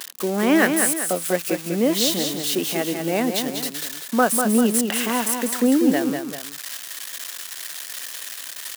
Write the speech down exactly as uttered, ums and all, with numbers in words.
glance of recognition she had imagined must needs pass between them.